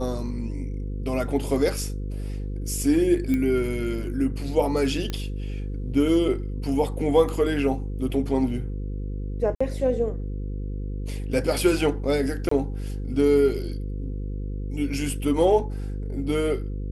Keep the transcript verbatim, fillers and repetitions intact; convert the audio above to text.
dans la controverse, c'est le, le pouvoir magique de pouvoir convaincre les gens, de ton point de vue. La persuasion. La persuasion, ouais, exactement. De, de justement, de